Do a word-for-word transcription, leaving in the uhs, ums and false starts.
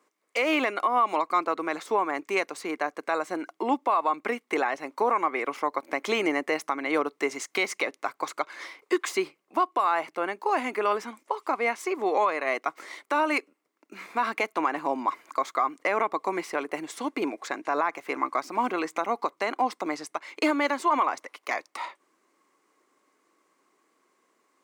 Eilen aamulla kantautui meille Suomeen tieto siitä, että tällaisen lupaavan brittiläisen koronavirusrokotteen kliininen testaaminen jouduttiin siis keskeyttää, koska yksi vapaaehtoinen koehenkilö oli saanut vakavia sivuoireita. Tämä oli vähän kettumainen homma, koska Euroopan komissio oli tehnyt sopimuksen tämän lääkefirman kanssa mahdollista rokotteen ostamisesta ihan meidän suomalaistenkin käyttöön.